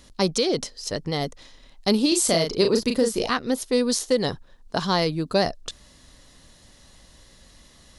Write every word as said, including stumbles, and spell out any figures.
"I did," said Ned, "and he said it was because the atmosphere was thinner the higher you get."